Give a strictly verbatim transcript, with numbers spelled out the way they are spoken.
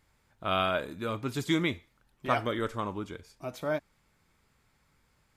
Uh, but just you and me talking yeah. about your Toronto Blue Jays. That's right.